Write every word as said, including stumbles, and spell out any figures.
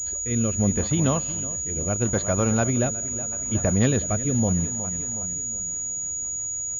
en los Montesinos, el hogar del pescador en la vila, y también el espacio Mon